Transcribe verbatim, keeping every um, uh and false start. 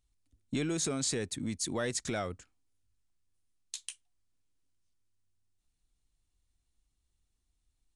Yellow sunset with white cloud.